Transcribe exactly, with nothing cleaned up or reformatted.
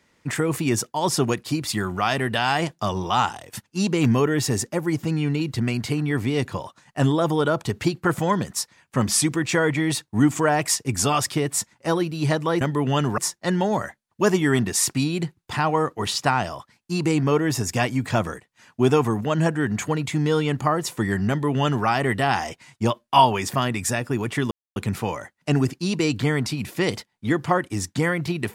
Trophy is also what keeps your ride or die alive. eBay Motors has everything you need to maintain your vehicle and level it up to peak performance. From superchargers, roof racks, exhaust kits, L E D headlights, number one, and more. Whether you're into speed, power, or style, eBay Motors has got you covered. With over one hundred twenty-two million parts for your number one ride or die, you'll always find exactly what you're looking for. And with eBay Guaranteed Fit, your part is guaranteed to